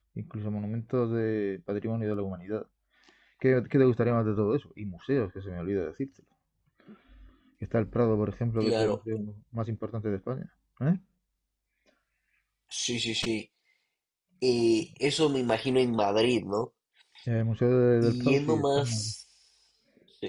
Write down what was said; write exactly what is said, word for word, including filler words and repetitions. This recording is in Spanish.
incluso monumentos de patrimonio de la humanidad. ¿Qué, qué te gustaría más de todo eso? Y museos, que se me olvida decírtelo. Está el Prado, por ejemplo, claro, que es el museo más importante de España. ¿Eh? Sí, sí, sí. Y eso me imagino en Madrid, ¿no? El Museo de, del Prado. Yendo sí, más... Sí.